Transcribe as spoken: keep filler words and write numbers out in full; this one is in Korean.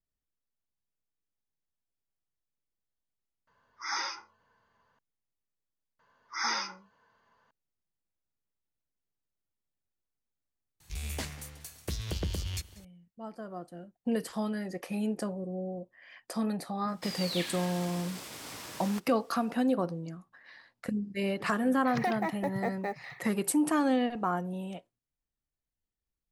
네네. 네, 맞아요, 맞아요. 근데 저는 이제 개인적으로 저는 저한테 되게 좀 엄격한 편이거든요. 근데 다른 사람들한테는 되게 칭찬을 많이